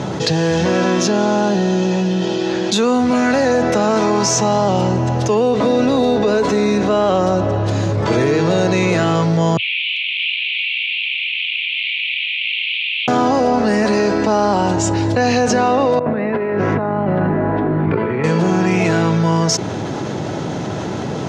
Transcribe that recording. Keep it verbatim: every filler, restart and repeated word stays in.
ठहर जाए जो मळे तारो साथ तो भूलू बधी बात प्रेमनी आमो आओ मेरे पास रह जाओ मेरे साथ प्रेमनी आमो